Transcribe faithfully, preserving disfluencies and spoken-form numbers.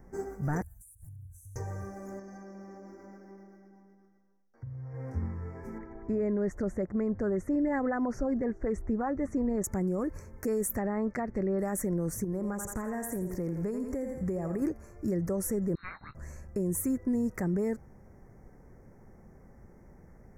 Bác Y en nuestro segmento de cine hablamos hoy del Festival de Cine Español, que estará en carteleras en los Cinemas Palace entre el veinte de abril y el doce de mayo en Sydney, Canberra,